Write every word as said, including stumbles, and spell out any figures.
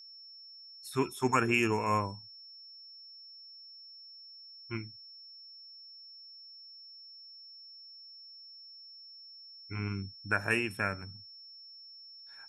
سو سوبر هيرو، اه. مم. مم. ده حقيقي فعلا.